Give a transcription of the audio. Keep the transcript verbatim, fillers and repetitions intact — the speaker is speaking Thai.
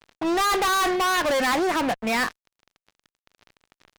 หน้าด้านมากเลยนะที่ทำแบบเนี้ย